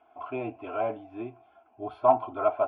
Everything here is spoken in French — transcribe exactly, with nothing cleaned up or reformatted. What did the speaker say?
L'entrée a été réalisée au centre de la façade.